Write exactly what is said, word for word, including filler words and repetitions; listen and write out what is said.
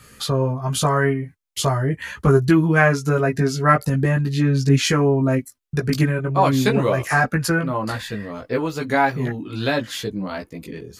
So I'm sorry, sorry, but the dude who has the like this wrapped in bandages, they show like the beginning of the movie. Oh, Shinra. What like happened to him. No, not Shinra. It was a guy who yeah. led Shinra, I think it is.